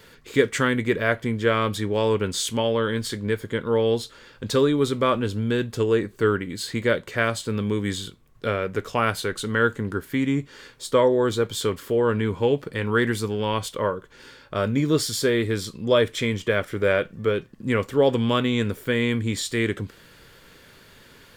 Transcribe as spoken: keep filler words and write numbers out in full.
He kept trying to get acting jobs. He wallowed in smaller, insignificant roles until he was about in his mid to late thirties. He got cast in the movies, uh, the classics, American Graffiti, Star Wars Episode four, A New Hope, and Raiders of the Lost Ark. Uh, needless to say, his life changed after that, but, you know, through all the money and the fame, he stayed a... Comp-